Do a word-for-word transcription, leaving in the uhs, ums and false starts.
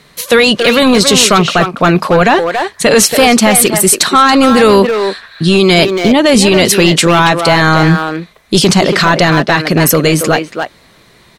Three, everything was just shrunk like one quarter. So it was fantastic. It was this tiny little unit. You know those units where you drive down, you can take the car down the back and there's all these like